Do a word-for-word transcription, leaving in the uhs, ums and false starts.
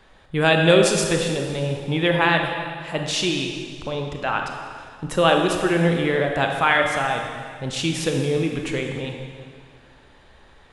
You had no suspicion of me, neither had, had she, pointing to Dot, until I whispered in her ear at that fireside, and she so nearly betrayed me.